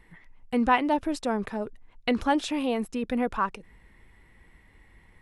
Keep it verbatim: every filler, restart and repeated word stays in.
and buttoned up her storm coat and plunged her hands deep in her pockets.